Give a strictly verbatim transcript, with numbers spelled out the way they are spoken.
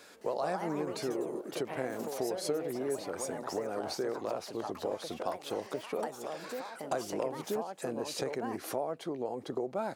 Well, I haven't been to Japan for thirty years, I think. When I was there last with the Boston Pops Orchestra, I loved it, and it's taken me far too long to go back.